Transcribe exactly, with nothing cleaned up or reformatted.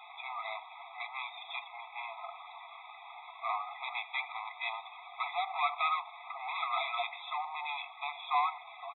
For example, I've got a Premiere, right? I have so many songs